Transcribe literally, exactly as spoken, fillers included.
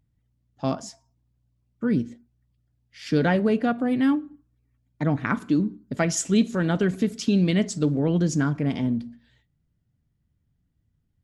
Pause. Breathe. Should I wake up right now? I don't have to. If I sleep for another fifteen minutes, the world is not going to end.